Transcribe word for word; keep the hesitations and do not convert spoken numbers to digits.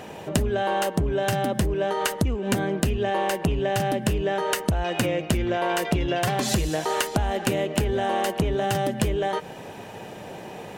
Bula, bula, bula, you man gila, gila, gila, bag gila, gila, gila, bag gila, gila, gila.